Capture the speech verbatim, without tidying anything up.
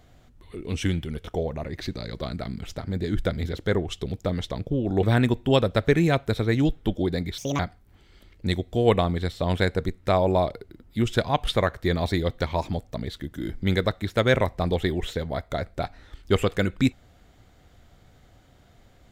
on syntynyt koodariksi tai jotain tämmöistä. Mä en tiedä yhtään mihin se perustuu, mutta tämmöistä on kuullut. Vähän niinku tuota, että periaatteessa se juttu kuitenkin siinä niinku koodaamisessa on se, että pitää olla just se abstraktien asioiden hahmottamiskyky, minkä takia sitä verrataan tosi usein vaikka, että jos olet käynyt pit